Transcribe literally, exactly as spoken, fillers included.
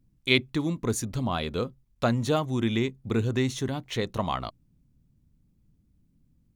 ഏറ്റവും പ്രസിദ്ധമായത് തഞ്ചാവൂരിലെ ബൃഹദേശ്വര ക്ഷേത്രമാണ്.